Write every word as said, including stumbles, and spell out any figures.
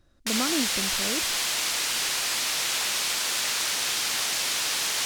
The money's been paid.